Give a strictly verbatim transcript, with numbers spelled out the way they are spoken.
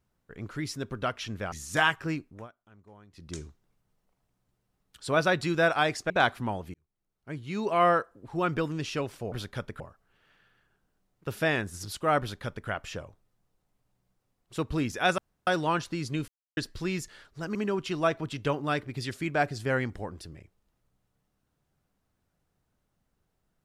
increasing the production value. Exactly what I'm going to do. So as I do that, I expect back from all of you. You are who I'm building the show for. To cut the core. The fans, the subscribers that Cut the Crap show. So please, as I launch these new features, please let me know what you like, what you don't like, because your feedback is very important to me.